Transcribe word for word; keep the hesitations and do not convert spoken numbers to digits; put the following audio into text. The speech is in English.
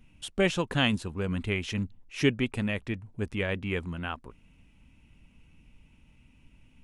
Special kinds of limitation should be connected with the idea of monopoly.